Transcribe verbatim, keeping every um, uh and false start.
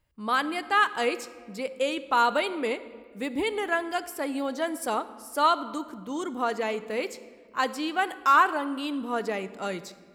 मान्यता अछि जे एहि पाबनिमे विभिन्न रङ्गक संयोजनसँ सब दुःख दूर भऽ जाइत अछि आ जीवन आर रङ्गीन भऽ जाइत अछि।